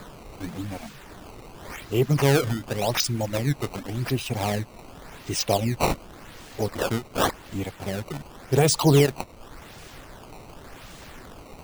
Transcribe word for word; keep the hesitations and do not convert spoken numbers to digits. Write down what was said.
im Inneren. Ebenso hinterlassen Momente von Unsicherheit, Distanz oder ihre Prägung. Rescue wird